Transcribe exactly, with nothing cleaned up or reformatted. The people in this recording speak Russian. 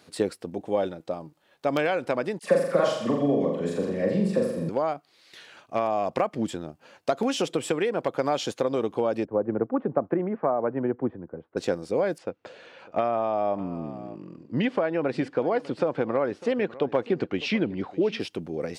текста буквально там. Там реально там один текст краше другого, то есть это не один текст, не два. А, про Путина. Так вышло, что все время, пока нашей страной руководит Владимир Путин, там три мифа о Владимире Путине, кажется, статья называется. А, мифы о нем российской власти в целом формировались теми, кто по каким-то причинам не хочет, чтобы у России